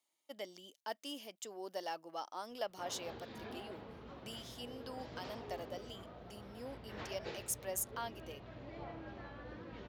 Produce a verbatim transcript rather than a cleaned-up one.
ದೇಶದಲ್ಲಿ ಅತಿ ಹೆಚ್ಚು ಓದಲಾಗುವ ಆಂಗ್ಲ ಭಾಷೆಯ ಪತ್ರಿಕೆಯು ದಿ ಹಿಂದೂ ಅನಂತರದಲ್ಲಿ ದಿ ನ್ಯೂ ಇಂಡಿಯನ್ ಎಕ್ಸ್‌ಪ್ರೆಸ್ ಆಗಿದೆ.